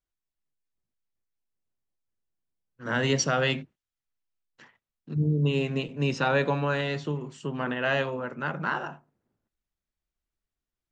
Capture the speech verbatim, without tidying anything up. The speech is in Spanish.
Nadie sabe ni, ni, ni sabe cómo es su, su manera de gobernar, nada.